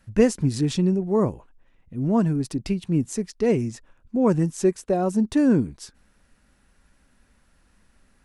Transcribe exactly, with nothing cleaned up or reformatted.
best musician in the world, and one who is to teach me in six days more than six thousand tunes.